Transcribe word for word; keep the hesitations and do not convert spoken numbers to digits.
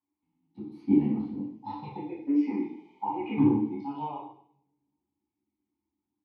ちょっと好きになりましたね。確かに。あれ結構うん。ネタが